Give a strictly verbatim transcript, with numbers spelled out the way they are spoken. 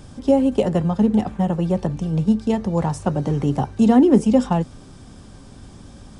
किया है कि अगर मगरिब ने अपना रवैया तब्दील नहीं किया तो वो रास्ता बदल देगा। ईरानी वजीर खारजा